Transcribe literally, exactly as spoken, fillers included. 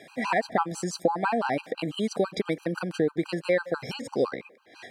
He has promises for my life, and He's going to make them come true because they are for His glory.